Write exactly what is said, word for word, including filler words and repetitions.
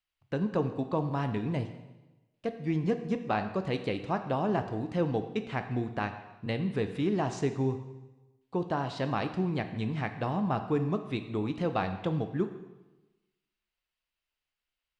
tấn công của con ma nữ này. Cách duy nhất giúp bạn có thể chạy thoát đó là thủ theo một ít hạt mù tạt, ném về phía La Segur. Cô ta sẽ mãi thu nhặt những hạt đó mà quên mất việc đuổi theo bạn trong một lúc.